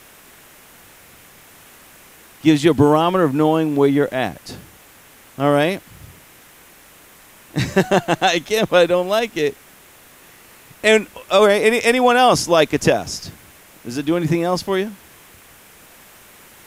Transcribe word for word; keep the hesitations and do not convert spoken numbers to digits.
Gives you a barometer of knowing where you're at. All right? I can't, but I don't like it. And, all right, any, anyone else like a test? Does it do anything else for you?